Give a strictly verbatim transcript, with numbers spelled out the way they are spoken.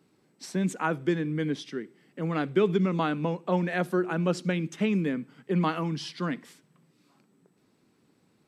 since I've been in ministry. And when I build them in my own effort, I must maintain them in my own strength.